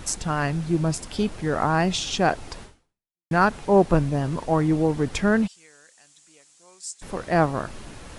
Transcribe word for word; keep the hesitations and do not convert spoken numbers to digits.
This time you must keep your eyes shut. Do not open them, or you will return here and be a ghost forever.